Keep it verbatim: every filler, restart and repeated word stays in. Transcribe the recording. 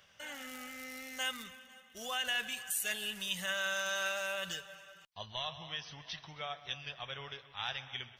അല്ലാഹുവെ സൂക്ഷിക്കുക എന്ന് അവരോട് ആരെങ്കിലും